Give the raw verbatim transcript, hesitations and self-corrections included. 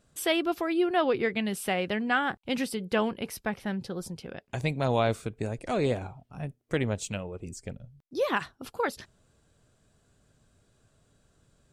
say before you know what you're going to say. They're not interested. Don't expect them to listen to it. I think my wife would be like, oh yeah, I pretty much know what he's going to. Yeah, of course.